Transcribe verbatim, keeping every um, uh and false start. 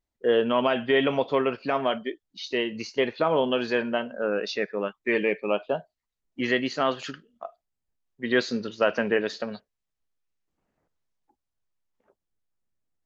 E, normal düello motorları falan var. Dü- işte diskleri falan var. Onlar üzerinden e, şey yapıyorlar. Düello yapıyorlar falan. İzlediysen az buçuk biliyorsundur zaten düello sistemini.